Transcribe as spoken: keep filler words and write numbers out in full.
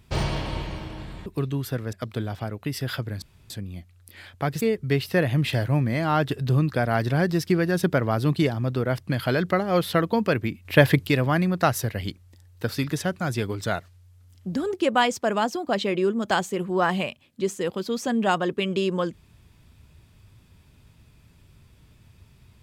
Urdu service Abdullah Farooqui से खबरें सुनिए। पाकिस्तान के बेशतर अहम शहरों में आज धुंध का राज रहा, जिसकी वजह से परवाज़ों की आमद और रफ्त में खलल पड़ा और सड़कों पर भी ट्रैफिक की रवानी मुतासर रही। तफसील के साथ नाजिया गुलजार। धुंध के बाइस परवाज़ों का शेड्यूल मुतासर हुआ है, जिससे खुसूसन रावलपिंडी, मुल्तान